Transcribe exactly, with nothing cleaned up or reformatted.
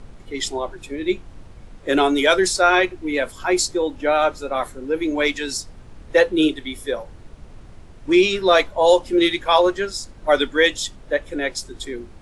educational opportunity. And on the other side, we have high-skilled jobs that offer living wages that need to be filled. We, like all community colleges, are the bridge that connects the two.